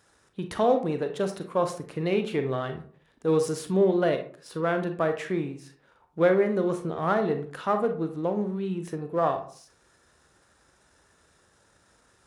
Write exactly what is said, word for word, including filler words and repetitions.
He told me that just across the Canadian line there was a small lake surrounded by trees, wherein there was an island covered with long reeds and grass.